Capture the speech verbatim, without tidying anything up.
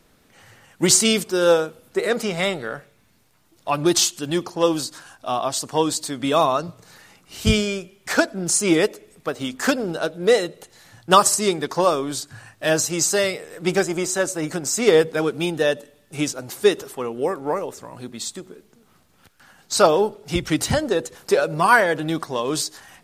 received the, the empty hanger on which the new clothes uh, are supposed to be on. He couldn't see it, but he couldn't admit not seeing the clothes, as he's saying, because if he says that he couldn't see it, that would mean that he's unfit for the royal throne. He'll be stupid. So he pretended to admire the new clothes,